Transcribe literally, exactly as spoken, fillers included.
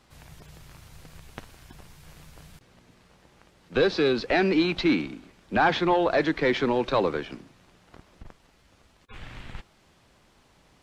This is N E T, National Educational Television.